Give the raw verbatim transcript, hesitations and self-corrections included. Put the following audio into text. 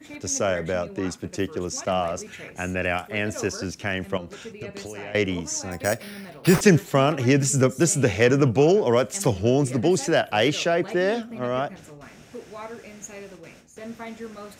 to say about these particular stars, and that our ancestors came from the Pleiades. Okay, just in front here, this is the this is the head of the bull. All right, it's the horns of the bull. See that A shape there? All right. Put water inside of the wings. Then find your most